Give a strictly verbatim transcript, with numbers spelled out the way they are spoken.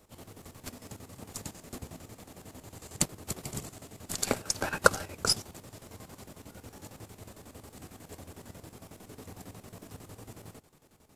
back legs,